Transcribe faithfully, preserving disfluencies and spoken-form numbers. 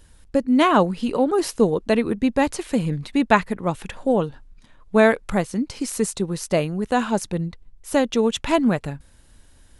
But now he almost thought that it would be better for him to be back at Rufford Hall, where at present his sister was staying with her husband, Sir George Penwether.